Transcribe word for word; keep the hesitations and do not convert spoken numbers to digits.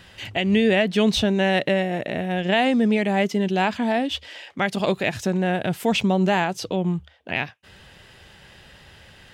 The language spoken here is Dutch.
En nu, hè, Johnson, uh, uh, ruime meerderheid in het Lagerhuis, maar toch ook echt een, uh, een fors mandaat om, nou ja,